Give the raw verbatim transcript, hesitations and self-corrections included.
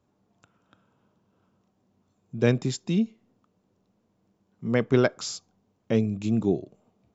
Dentiste Mepilex and Gingko